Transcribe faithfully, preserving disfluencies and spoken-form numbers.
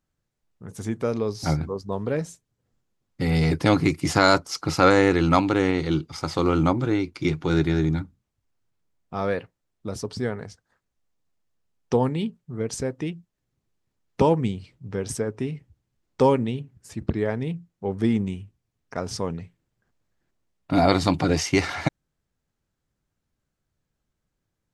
¿Necesitas A los, ver, los nombres? eh, tengo que quizás saber el nombre, el, o sea, solo el nombre y que podría adivinar. A ver, las opciones. Tony Versetti, Tommy Versetti, Tony Cipriani o Vini Calzone. Ahora son parecidas.